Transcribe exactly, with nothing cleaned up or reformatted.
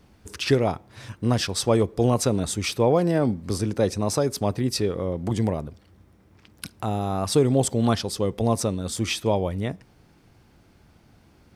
вчера начал свое полноценное существование. Залетайте на сайт, смотрите, будем рады. Sorry Moscow начал свое полноценное существование.